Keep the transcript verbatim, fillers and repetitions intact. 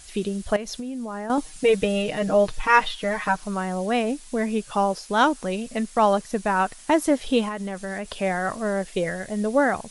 feeding place, meanwhile, may be an old pasture half a mile away, where he calls loudly and frolics about as if he had never a care or a fear in the world.